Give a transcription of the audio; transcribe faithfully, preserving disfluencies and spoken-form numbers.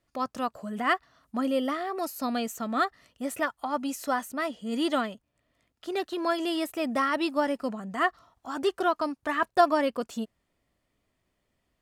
पत्र खोल्दा मैले लामो समयसम्म यसलाई अविश्वासमा हेरिरहेँ किनकि मैले यसले दाबी गरेको भन्दा अधिक रकम प्राप्त गरेको थिएँ।